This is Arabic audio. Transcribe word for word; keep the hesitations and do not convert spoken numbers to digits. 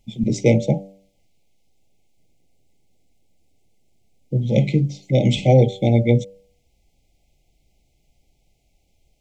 في الإسلام صح؟ متأكد؟ لا مش عارف أنا جنس.